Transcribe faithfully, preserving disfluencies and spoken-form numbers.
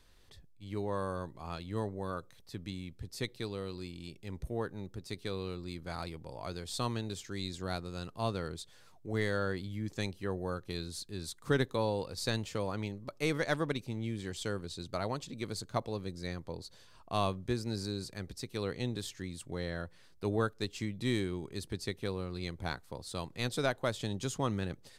your uh, your work to be particularly important, particularly valuable? Are there some industries rather than others where you think your work is is critical, essential? I mean, everybody can use your services, but I want you to give us a couple of examples of businesses and particular industries where the work that you do is particularly impactful. So answer that question in just one minute.